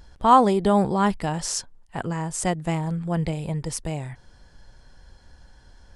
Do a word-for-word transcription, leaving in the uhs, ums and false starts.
"Polly don't like us," at last said Van one day in despair.